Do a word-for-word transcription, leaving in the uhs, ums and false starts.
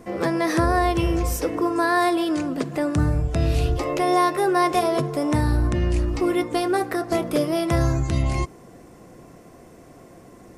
मनहारी सुकुमालिनी बतमा इतलाग मदवतना हुरपे मकपर देवेना